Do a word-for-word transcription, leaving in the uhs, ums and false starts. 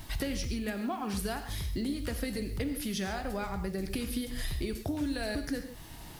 تحتاج إلى معجزة لتفادي الانفجار. وعبد الكافي يقول كتلة